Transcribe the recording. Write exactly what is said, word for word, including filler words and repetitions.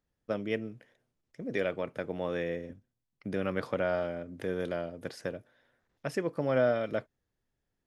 También, ¿qué metió la cuarta como de, de una mejora desde la tercera? Así pues como la, la-